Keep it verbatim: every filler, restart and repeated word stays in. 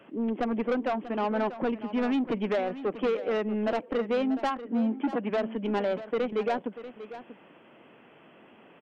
Siamo di fronte a un fenomeno qualitativamente diverso che ehm, rappresenta un tipo diverso di malessere legato